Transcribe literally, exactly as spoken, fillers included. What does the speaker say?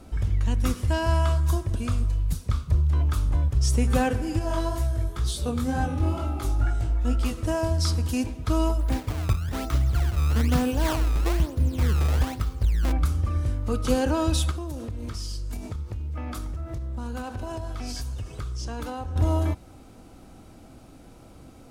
Κάτι θα έχω πει στην καρδιά, στο μυαλό. Με κοιτάς, σε κοιτώ. Με μελαγχολεί ο καιρός πονείς. Μ' αγαπάς, σ' αγαπώ.